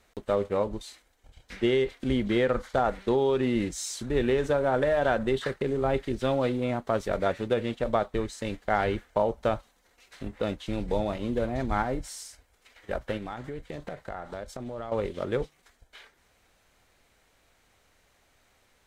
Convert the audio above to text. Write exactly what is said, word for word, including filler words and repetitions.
botar os jogos de Libertadores. Beleza, galera? Deixa aquele likezão aí, hein, rapaziada? Ajuda a gente a bater os cem k aí. Falta um tantinho bom ainda, né? Mas já tem mais de oitenta k. Dá essa moral aí, valeu?